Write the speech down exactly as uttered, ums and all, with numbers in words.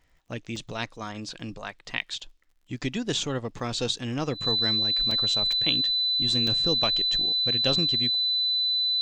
like these black lines and black text. You could do this sort of a process in another program like Microsoft Paint using the Fill Bucket tool, but it doesn't give you